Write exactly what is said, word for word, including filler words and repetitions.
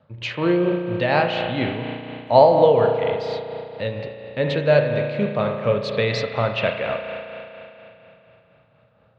true dash U, all lowercase, and enter that in the coupon code space upon checkout.